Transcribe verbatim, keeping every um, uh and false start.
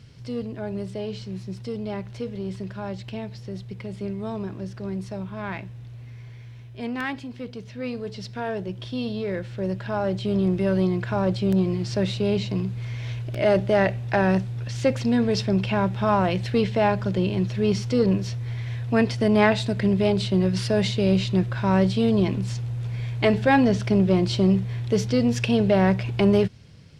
student organizations and student activities in college campuses because the enrollment was going so high. In nineteen fifty-three, which is probably the key year for the College Union Building and College Union Association, uh, that uh, six members from Cal Poly, three faculty and three students, went to the National Convention of Association of College Unions. And from this convention, the students came back and they